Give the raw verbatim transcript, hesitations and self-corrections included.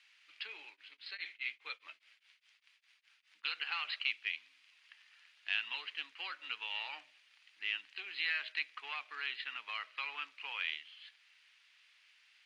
tools and safety equipment, good housekeeping, and most important of all, the enthusiastic cooperation of our fellow employees.